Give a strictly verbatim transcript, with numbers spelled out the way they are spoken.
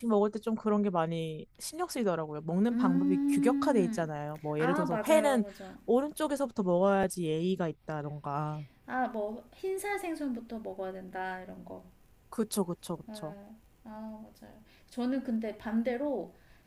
먹을 때 좀 그런 게 많이 신경 쓰이더라고요. 먹는 방법이 규격화돼 음. 있잖아요. 뭐 예를 아, 들어서 맞아요, 회는 맞아. 오른쪽에서부터 먹어야지 예의가 있다던가. 아, 뭐, 흰살 생선부터 먹어야 된다, 이런 거. 그쵸, 그쵸, 그쵸. 네. 아, 맞아요. 저는 근데 반대로